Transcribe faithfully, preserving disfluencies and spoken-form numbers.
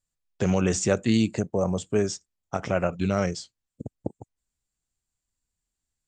te moleste a ti y que podamos pues aclarar de una vez.